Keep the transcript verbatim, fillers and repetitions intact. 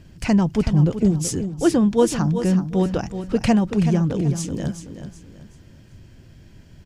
看到不同的物质。为什么波长跟波短会看到不一样的物质呢？